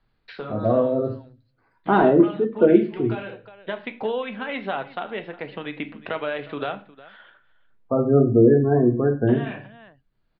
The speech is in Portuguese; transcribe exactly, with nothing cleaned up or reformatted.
Ah, da hora. São. Ah, Então, é pra, isso por isso aí, que o filho. cara já ficou enraizado, sabe? Essa questão de, tipo, trabalhar e estudar. Fazer os dois, né? É importante. É.